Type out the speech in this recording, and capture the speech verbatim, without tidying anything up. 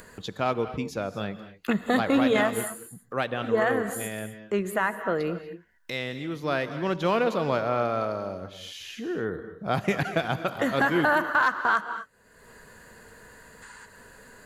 Chicago Pizza, I think, like right yes. down the, right down the yes, road, and exactly. And you was like, "You want to join us?" I'm like, "Uh, sure, I, I, I do."